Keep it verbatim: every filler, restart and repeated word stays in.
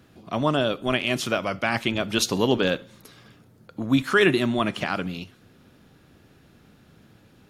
I want to want to answer that by backing up just a little bit. We created M one Academy